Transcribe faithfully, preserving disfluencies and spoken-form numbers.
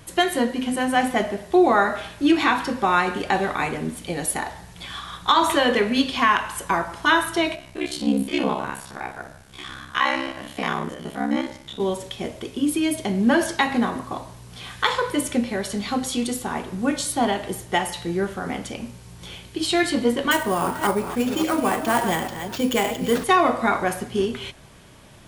expensive because, as I said before, you have to buy the other items in a set. Also, the recaps are plastic, which means they will last forever. I found the Ferment Tools Kit the easiest and most economical. I hope this comparison helps you decide which setup is best for your fermenting. Be sure to visit my blog, are we crazy or what dot net, to get this sauerkraut recipe